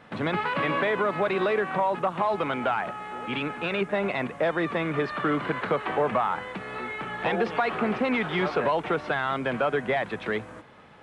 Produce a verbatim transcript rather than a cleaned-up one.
in favor of what he later called the Haldeman diet, eating anything and everything his crew could cook or buy. And despite continued use of ultrasound and other gadgetry,